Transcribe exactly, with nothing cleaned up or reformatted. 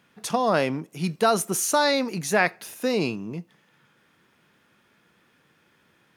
time, he does the same exact thing